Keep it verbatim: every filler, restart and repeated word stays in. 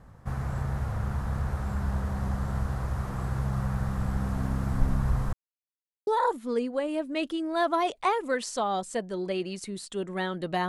"Lovely way of making love I ever saw," said the ladies who stood round about.